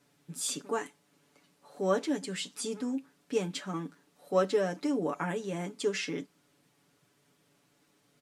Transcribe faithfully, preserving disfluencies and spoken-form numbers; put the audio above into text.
奇怪，活着就是基督，变成活着对我而言就是